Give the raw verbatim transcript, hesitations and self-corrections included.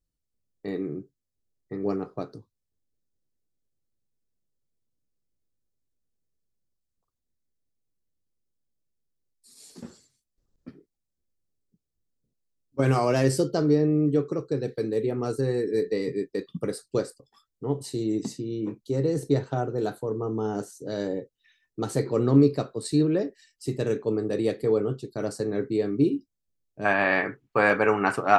en, en Guanajuato. Bueno, ahora eso también yo creo que dependería más de, de- de- de tu presupuesto, ¿no? Si, si quieres viajar de la forma más, eh, más económica posible, sí te recomendaría que, bueno, checaras en Airbnb. Eh, puede haber unas,